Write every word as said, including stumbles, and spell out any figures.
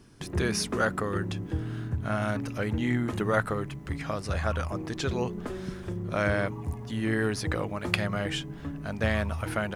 this record, and I knew the record because I had it on digital uh, years ago when it came out, and then I found